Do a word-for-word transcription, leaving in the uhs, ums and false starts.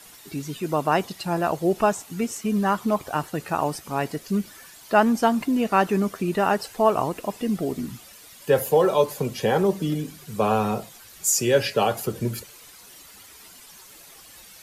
die sich über weite Teile Europas bis hin nach Nordafrika ausbreiteten. Dann sanken die Radionuklide als Fallout auf den Boden. Der Fallout von Tschernobyl war sehr stark verknüpft